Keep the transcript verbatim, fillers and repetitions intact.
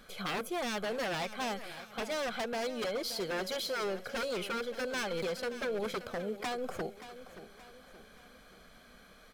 条件啊等等来看，好像还蛮原始的，就是可以说是跟那里野生动物是同甘苦。